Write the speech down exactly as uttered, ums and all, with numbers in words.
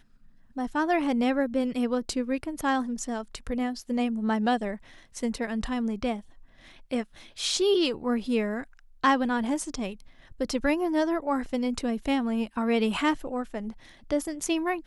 My father had never been able to reconcile himself to pronounce the name of my mother since her untimely death. If she were here, I would not hesitate, but to bring another orphan into a family already half orphaned doesn't seem right